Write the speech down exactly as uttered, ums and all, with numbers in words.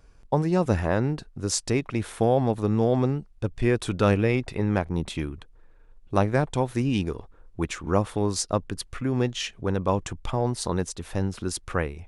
On the other hand, the stately form of the Norman appeared to dilate in magnitude, like that of the eagle, which ruffles up its plumage when about to pounce on its defenseless prey.